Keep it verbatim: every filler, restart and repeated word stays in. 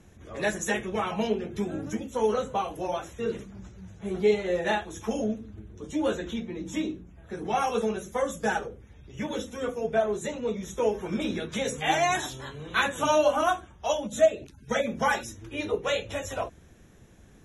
And that's exactly why I'm on them dudes. You told us about Ward stealing. And yeah, that was cool, but you wasn't keeping it G. Because while I was on this first battle, you was three or four battles in when you stole from me against Ash. I told her, O J, Ray Rice, either way, catch it up.